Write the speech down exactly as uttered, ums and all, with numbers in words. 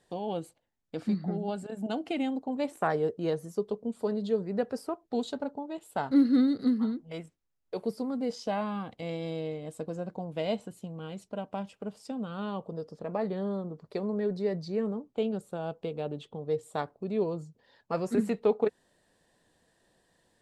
pessoas, eu fico, Uhum. às vezes, não querendo conversar. E, e às vezes eu tô com fone de ouvido e a pessoa puxa para conversar. Uhum, uhum. Mas eu costumo deixar eh, essa coisa da conversa assim mais para a parte profissional, quando eu estou trabalhando, porque eu no meu dia a dia eu não tenho essa pegada de conversar, curioso. Mas você Uhum. citou coisas